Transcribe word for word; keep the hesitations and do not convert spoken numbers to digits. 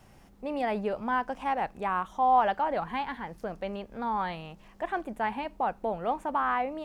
ไม่มีอะไรเยอะมากก็แค่แบบยาข้อแล้วก็เดี๋ยวให้อาหารเสริมไปนิดหน่อยก็ทำจิตใจให้ปลอดโปร่งโล่งสบายไม่มี